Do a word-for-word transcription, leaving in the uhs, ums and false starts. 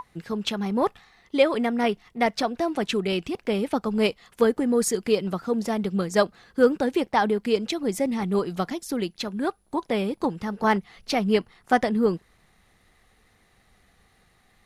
không hai mốt. Lễ hội năm nay đặt trọng tâm vào chủ đề thiết kế và công nghệ với quy mô sự kiện và không gian được mở rộng, hướng tới việc tạo điều kiện cho người dân Hà Nội và khách du lịch trong nước, quốc tế cùng tham quan, trải nghiệm và tận hưởng